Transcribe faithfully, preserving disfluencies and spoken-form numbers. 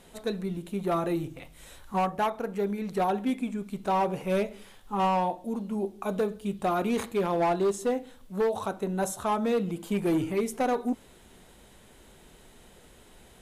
आजकल भी लिखी जा रही है। डॉक्टर जमील जालबी की जो किताब है उर्दू अदब की तारीख़ के हवाले से, वो ख़त नस्ख़ा में लिखी गई है। इस तरह